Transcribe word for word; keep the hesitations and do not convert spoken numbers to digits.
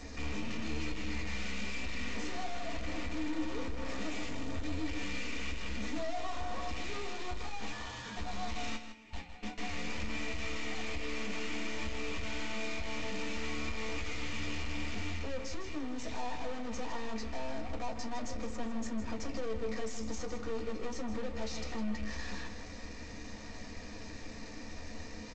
I wanted to add uh, about tonight's performance in particular, because specifically it is in Budapest, and